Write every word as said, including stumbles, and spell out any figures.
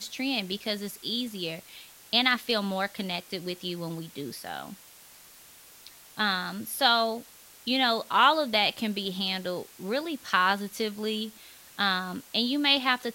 trend because it's easier and I feel more connected with you when we do so. Um, so, you know, all of that can be handled really positively. Um, and you may have to